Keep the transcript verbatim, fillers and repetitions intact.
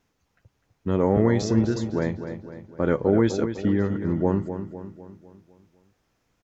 Not always in this way, but I always appear in one form.